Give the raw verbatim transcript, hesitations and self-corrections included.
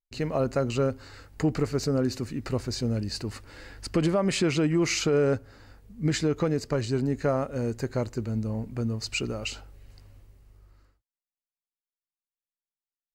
ale także półprofesjonalistów i profesjonalistów. Spodziewamy się, że już, myślę, koniec października te karty będą, będą w sprzedaży.